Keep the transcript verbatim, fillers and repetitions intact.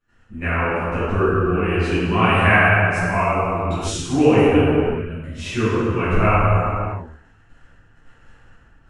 Now that the bird boy is in my hands, I will destroy him and be sure of my power.